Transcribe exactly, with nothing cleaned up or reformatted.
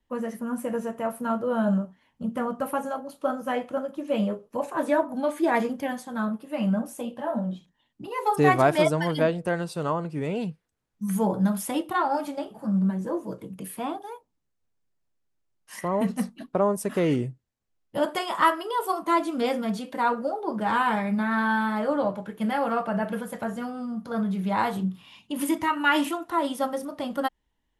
coisas financeiras até o final do ano. Então, eu tô fazendo alguns planos aí para o ano que vem. Eu vou fazer alguma viagem internacional ano que vem, não sei para onde. Minha Você vontade vai fazer mesmo uma é... viagem internacional ano que vem? Vou, não sei para onde nem quando, mas eu vou. Tem que ter fé, né? Pra onde, pra onde você quer ir? Eu tenho a minha vontade mesmo é de ir para algum lugar na Europa, porque na Europa dá para você fazer um plano de viagem e visitar mais de um país ao mesmo tempo, né?